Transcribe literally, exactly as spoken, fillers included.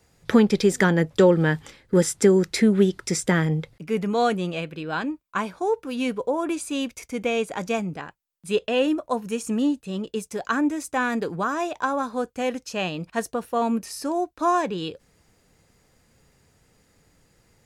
pointed his gun at Dolma, who was still too weak to stand. Good morning, everyone. I hope you've all received today's agenda. The aim of this meeting is to understand why our hotel chain has performed so poorly.